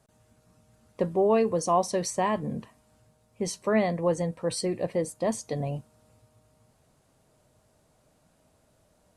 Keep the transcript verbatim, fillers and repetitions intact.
The boy was also saddened. His friend was in pursuit of his destiny.